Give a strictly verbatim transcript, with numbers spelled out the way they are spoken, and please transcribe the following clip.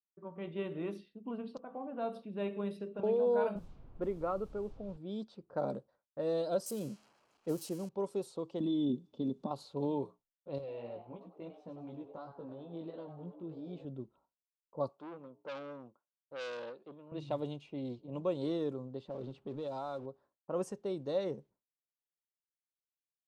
qualquer dia desse. Inclusive, você está convidado, se quiser ir conhecer também, que é um cara... Obrigado pelo convite, cara. É, assim, eu tive um professor que ele, que ele passou é, muito tempo sendo militar também, e ele era muito rígido com a turma, então é, ele não deixava a gente ir no banheiro, não deixava a gente beber água. Para você ter ideia,